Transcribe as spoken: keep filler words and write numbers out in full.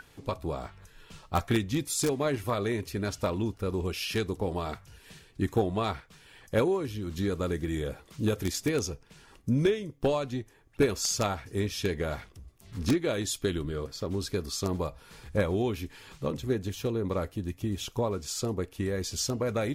o patuá. Acredito ser o mais valente nesta luta do rochedo com o mar. E com o mar, é hoje o dia da alegria. E a tristeza nem pode pensar em chegar. Diga aí, espelho meu, essa música é do samba, é hoje. Deixa eu lembrar aqui de que escola de samba que é esse samba, é da